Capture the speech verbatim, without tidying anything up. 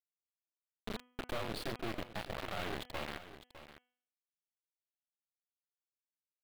That was simply because my eye was funny.